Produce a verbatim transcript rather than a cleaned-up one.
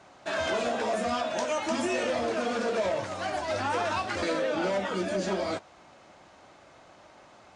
On va ça. On va continuer. L'homme est toujours